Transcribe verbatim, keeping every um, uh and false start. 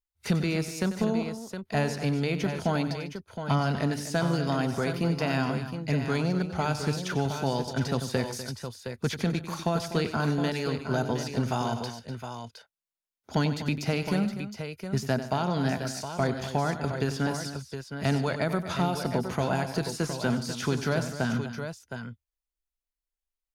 can be as simple as a major point on an assembly line breaking down and bringing the process to a halt until fixed, which can be costly on many levels involved. Point to be taken is that bottlenecks are a part of business, and wherever possible, proactive systems to address them